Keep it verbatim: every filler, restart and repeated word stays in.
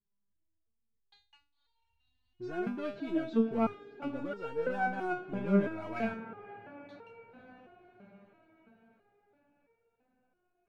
Zanen doki na sukuwa a gaban zanen rana mai launin rawaya.